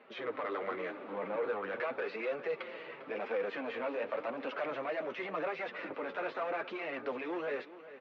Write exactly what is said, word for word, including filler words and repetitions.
Para la humanidad. Gobernador de Boyacá, presidente de la Federación Nacional de Departamentos, Carlos Amaya, muchísimas gracias por estar hasta ahora aquí en W.